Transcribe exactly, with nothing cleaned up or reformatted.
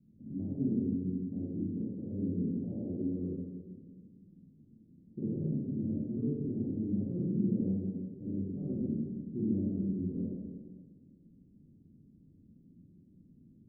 mightily by people praying in all the earth. So then he has mercy on whomever he will, and he pardons whomever he will.